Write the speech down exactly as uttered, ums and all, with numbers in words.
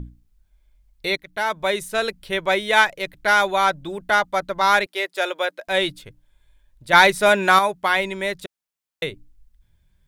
एकटा बैसल खेबैआ एकटा वा दूटा पतवारकेँ चलबैत अछि, जाहिसँ नाओ पानिमे चलैत छै।